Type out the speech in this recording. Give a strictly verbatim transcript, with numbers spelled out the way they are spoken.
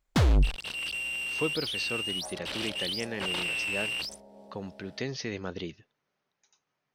Fue profesor de literatura italiana en la Universidad Complutense de Madrid.